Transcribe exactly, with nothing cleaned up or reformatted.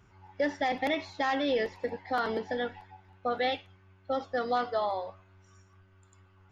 This led many Chinese to become xenophobic towards the Mongols.